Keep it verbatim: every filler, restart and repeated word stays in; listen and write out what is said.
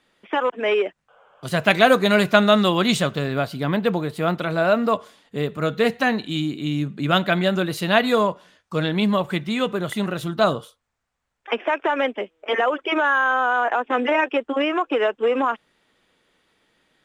hacer las medidas. O sea, está claro que no le están dando bolilla a ustedes, básicamente, porque se van trasladando, eh, protestan y, y, y van cambiando el escenario con el mismo objetivo, pero sin resultados. Exactamente. En la última asamblea que tuvimos, que la tuvimos